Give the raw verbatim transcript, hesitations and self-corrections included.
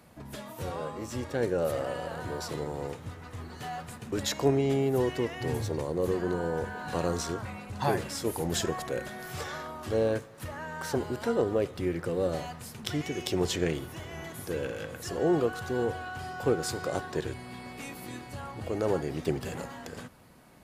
イージータイガーのその打ち込みの音とそのアナログのバランスがすごく面白くて、はい、でその歌がうまいっていうよりかは聴いてて気持ちがいいで、その音楽と声がすごく合ってる。これ生で見てみたいなって